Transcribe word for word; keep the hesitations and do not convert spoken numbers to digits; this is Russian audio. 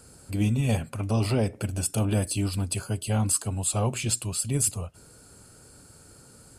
Гвинея продолжает предоставлять Южно-Тихоокеанскому сообществу средства,